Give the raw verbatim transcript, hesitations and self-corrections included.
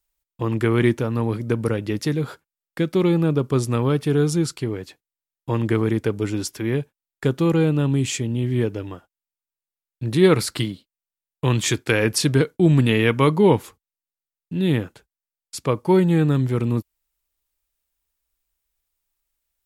Он говорит о новых добродетелях, которые надо познавать и разыскивать. Он говорит о божестве, которое нам еще неведомо. Дерзкий. Он считает себя умнее богов. Нет, спокойнее нам вернуться.